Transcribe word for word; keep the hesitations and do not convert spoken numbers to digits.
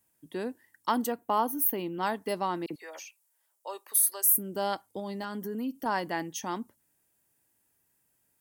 Ancak bazı sayımlar devam ediyor. Oy pusulasında oynandığını iddia eden Trump,